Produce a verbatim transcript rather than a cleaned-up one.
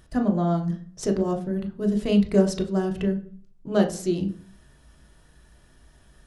"Come along," said Lawford, with a faint gust of laughter. "Let's see."